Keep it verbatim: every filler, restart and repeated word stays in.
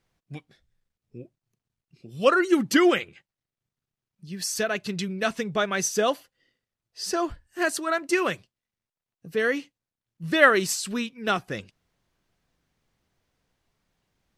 What are you doing? You said I can do nothing by myself, so that's what I'm doing. A very, very sweet nothing.